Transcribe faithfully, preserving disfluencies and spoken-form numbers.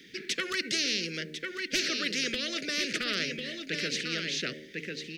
to redeem. To redeem. He could redeem all of mankind all of because mankind. he himself, because he